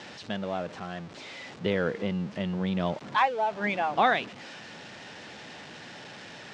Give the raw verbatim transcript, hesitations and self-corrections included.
spend a lot of time there in, in Reno. I love Reno. All right.